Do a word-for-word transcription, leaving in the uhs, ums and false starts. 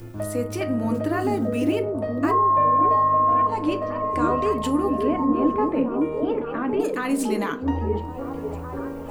ᱥᱮᱪᱮᱫ ᱢᱚᱱᱛᱨᱟᱞᱚᱭ ᱵᱤᱨᱤᱫ ᱟᱨ ᱞᱟᱹᱜᱤᱫ ᱠᱟᱹᱣᱰᱤ ᱡᱩᱲᱩ ᱜᱮᱫ ᱧᱮᱞ ᱠᱟᱛᱮ ᱤᱧ ᱟᱹᱰᱤ ᱟᱹᱲᱤᱥ ᱞᱮᱱᱟ ᱾